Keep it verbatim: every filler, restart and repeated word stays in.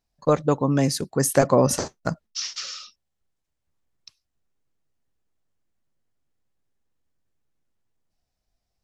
d'accordo con me su questa cosa.